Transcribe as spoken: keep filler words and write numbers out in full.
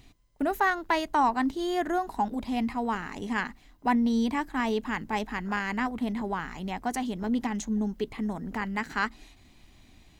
คุณผู้ฟังไปต่อกันที่เรื่องของอุเทรถวายค่ะวันนี้ถ้าใครผ่านไปผ่านมาหน้าอุเทรถวายเนี่ยก็จะเห็นว่ามีการชุมนุมปิดถนนกันนะคะ